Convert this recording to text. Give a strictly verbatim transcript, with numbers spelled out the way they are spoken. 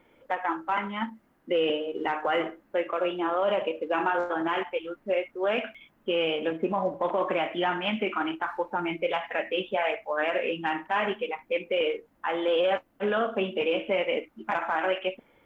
esta campaña de la cual soy coordinadora, que se llama Doná el peluche de tu ex, que lo hicimos un poco creativamente con esta justamente la estrategia de poder enganchar y que la gente al leerlo se interese de, para saber de qué